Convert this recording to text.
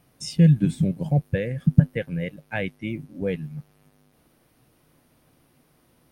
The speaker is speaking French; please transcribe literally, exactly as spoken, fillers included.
L'initiale de son grand-père paternel a été Whelme.